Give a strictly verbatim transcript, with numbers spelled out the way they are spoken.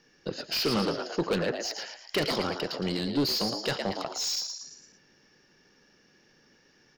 chemin de la Fauconnette, quatre-vingt-quatre mille deux cents Carpentras.